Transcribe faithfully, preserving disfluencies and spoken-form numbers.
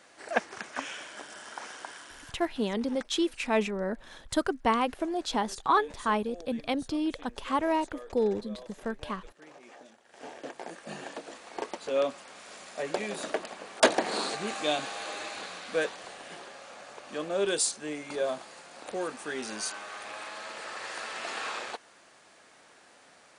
Her hand, and the chief treasurer took a bag from the chest, untied it, and emptied a cataract of gold into the fur cap. So I use a heat gun, but you'll notice the uh, cord freezes.